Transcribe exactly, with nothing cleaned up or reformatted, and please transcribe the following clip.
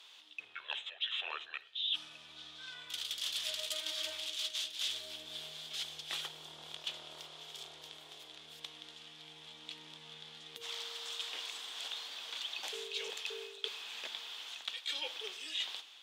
You have forty-five minutes. John, I can't believe it.